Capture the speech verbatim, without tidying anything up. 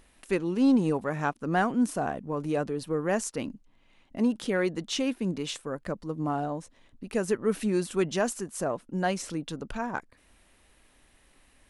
fiddlini over half the mountainside while the others were resting, and he carried the chafing dish for a couple of miles because it refused to adjust itself nicely to the pack.